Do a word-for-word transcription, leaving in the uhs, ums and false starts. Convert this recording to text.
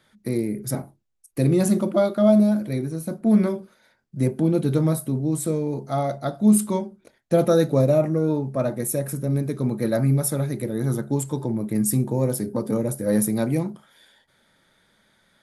Eh, o sea, terminas en Copacabana, regresas a Puno, de Puno te tomas tu buzo a, a Cusco, trata de cuadrarlo para que sea exactamente como que las mismas horas de que regresas a Cusco, como que en cinco horas, en cuatro horas te vayas en avión.